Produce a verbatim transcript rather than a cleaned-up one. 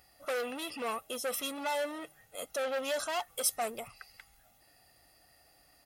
El mismo y se filma en Torrevieja, España.